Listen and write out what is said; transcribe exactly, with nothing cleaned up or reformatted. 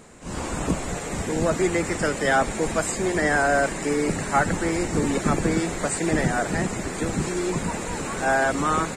तो अभी लेके चलते हैं आपको पश्चिमी नयार के घाट पे। तो यहाँ पे पश्चिमी नयार है जो कि माँ